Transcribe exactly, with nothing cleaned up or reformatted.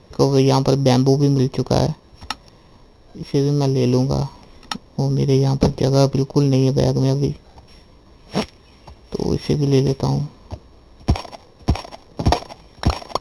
क्योंकि यहाँ पर बैम्बू भी मिल चुका है, इसे भी मैं ले लूँगा। वो मेरे यहाँ पर जगह बिल्कुल नहीं है बैग में अभी, तो इसे भी ले लेता हूँ।